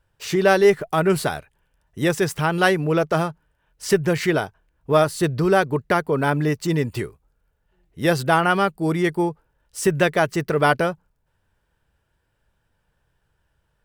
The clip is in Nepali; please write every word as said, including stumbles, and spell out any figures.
शिलालेखअनुसार यस स्थानलाई मूलतः सिद्धशिला वा सिद्धुला गुट्टाको नामले चिनिन्थ्यो। यस डाँडामा कोरिएको सिद्धका चित्रबाट